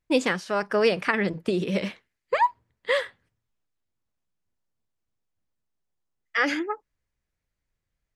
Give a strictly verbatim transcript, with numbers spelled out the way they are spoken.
你想说狗眼看人低耶？啊，